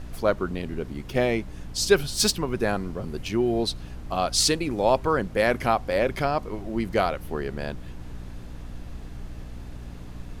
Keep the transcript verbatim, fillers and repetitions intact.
Flappard and Andrew W K, System of a Down and Run the Jewels, uh, Cyndi Lauper and Bad Cop, Bad Cop. We've got it for you, man.